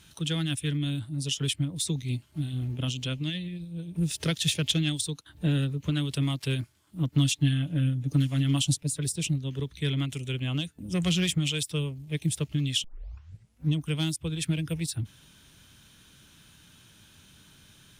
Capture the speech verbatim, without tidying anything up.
W działania firmy zaczęliśmy usługi branży drzewnej. W trakcie świadczenia usług wypłynęły tematy odnośnie wykonywania maszyn specjalistycznych do obróbki elementów drewnianych. Zauważyliśmy, że jest to w jakimś stopniu niższe. Nie ukrywając, podjęliśmy rękawice.